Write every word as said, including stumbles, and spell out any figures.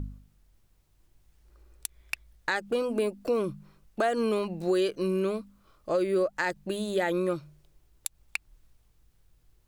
Akpingbinkun kpenu bue nu oyo akpiyanyo.